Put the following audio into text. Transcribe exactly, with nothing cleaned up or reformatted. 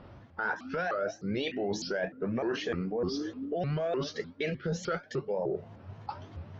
At first, Nebo said the motion was almost imperceptible.